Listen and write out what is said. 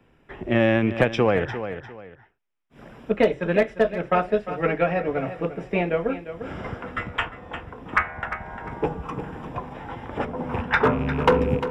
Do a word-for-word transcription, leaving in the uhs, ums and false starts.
and catch a layer. Okay, so the next step in the process is we're going to go ahead and we're going to flip the stand over.